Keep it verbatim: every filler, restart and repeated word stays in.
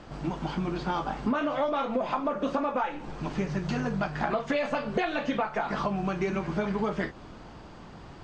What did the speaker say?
Mouhamadou sama baay. man Omar Mouhamadou sama baay. ma fees ak dell ak bàkkaar. ma fees ak dell ak i bàkkaar. te xamuma dee na ko fekk du ko fekk.